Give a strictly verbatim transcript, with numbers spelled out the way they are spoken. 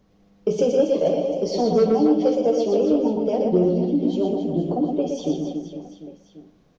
Et ces effets sont des manifestations élémentaires de l'illusion de complétion.